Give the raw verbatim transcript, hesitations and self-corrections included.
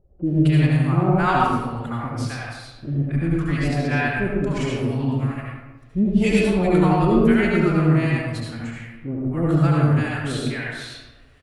given him a mouthful of common sense, the good priest has added a bushel full of learning. He is what we call a very clever man in this country, where clever men are scarce.